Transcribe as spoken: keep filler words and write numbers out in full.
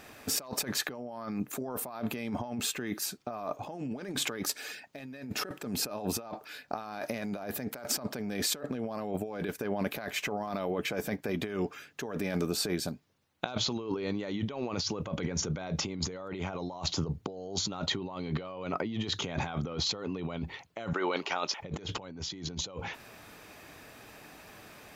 The Celtics go on four or five game home streaks, uh, home winning streaks, and then trip themselves up. Uh, and I think that's something they certainly want to avoid if they want to catch Toronto, which I think they do toward the end of the season. Absolutely. And yeah, you don't want to slip up against the bad teams. They already had a loss to the Bulls not too long ago, and you just can't have those, certainly when every win counts at this point in the season. So